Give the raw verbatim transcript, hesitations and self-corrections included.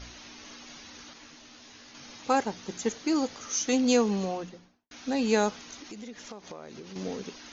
Пара потерпела крушение в море на яхте и дрейфовали в море.